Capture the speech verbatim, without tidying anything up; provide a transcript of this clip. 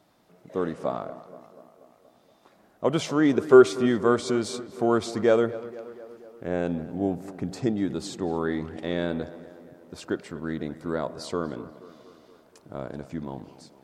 thirty-five. I'll just read the first few verses for us together, and we'll continue the story and the scripture reading throughout the sermon uh, in a few moments.